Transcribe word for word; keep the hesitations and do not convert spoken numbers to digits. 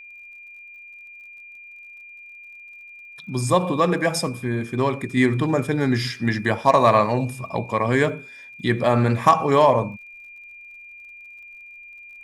بالظبط، وده اللي بيحصل في في دول كتير. طول ما الفيلم مش مش بيحرض على العنف او كراهية، يبقى من حقه يعرض.